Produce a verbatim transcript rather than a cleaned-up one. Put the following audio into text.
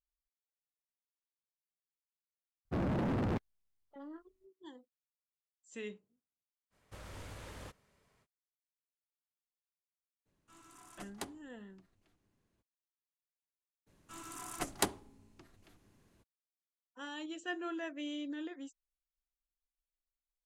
Ah, sí. Ah, ay, esa no la vi, no la he visto.